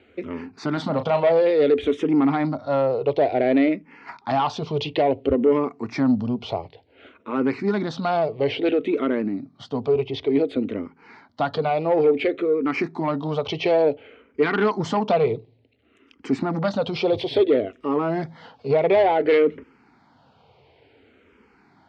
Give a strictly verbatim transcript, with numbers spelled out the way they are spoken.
Hmm. Sedli jsme do tramvaje, jeli přes celý Mannheim uh, do té arény a já si furt říkal, proboha, o čem budu psát. Ale ve chvíli, kdy jsme vešli do té arény, vstoupili do tiskového centra, tak najednou hlouček našich kolegů zakřičel, Jardo, už jsou tady. Což jsme vůbec netušili, co se děje. Ale Jarda Jágr